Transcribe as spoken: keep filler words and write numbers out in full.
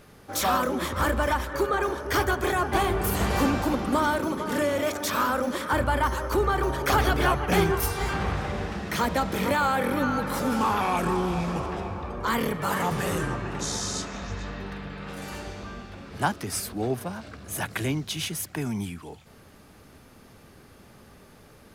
Charum, arbara, kumarum, kadabra, bent. Kum, kum, marum, rere, charum, arbara, kumarum, kadabra, bent. Kadabrarum, kumarum, arbara, bent. Na te słowa zaklęcie się spełniło.